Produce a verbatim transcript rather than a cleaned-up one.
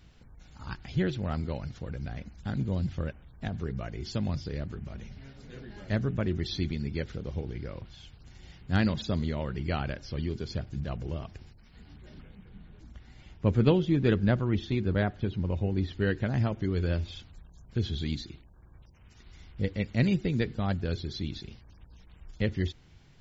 Uh, here's what I'm going for tonight. I'm going for everybody. Someone say everybody. Everybody, everybody receiving the gift of the Holy Ghost. Now, I know some of you already got it, so you'll just have to double up. But for those of you that have never received the baptism of the Holy Spirit, can I help you with this? This is easy. And anything that God does is easy. If you're